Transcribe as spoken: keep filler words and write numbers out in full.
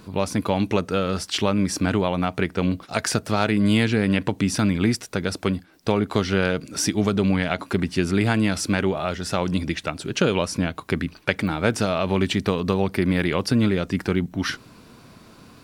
vlastne komplet s členmi Smeru, ale napriek tomu, ak sa tvári nie, že je nepopísaný list, tak aspoň toľko, že si uvedomuje ako keby tie zlyhania Smeru a že sa od nich dištancuje. Čo je vlastne ako keby pekná vec a voliči to do veľkej miery ocenili a tí, ktorí už